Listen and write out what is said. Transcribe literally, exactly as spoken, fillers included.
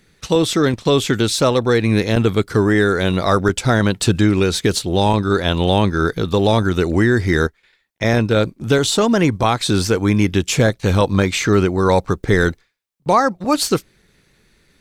closer and closer to celebrating the end of a career, and our retirement to-do list gets longer and longer, the longer that we're here. And uh, there's so many boxes that we need to check to help make sure that we're all prepared. Barb, what's the